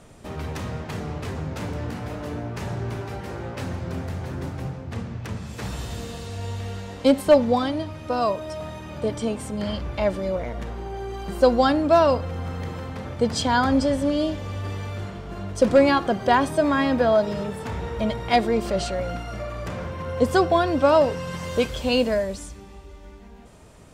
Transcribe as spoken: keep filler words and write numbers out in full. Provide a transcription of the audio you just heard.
It's the one boat that takes me everywhere. It's the one boat that challenges me to bring out the best of my abilities in every fishery. It's the one boat that caters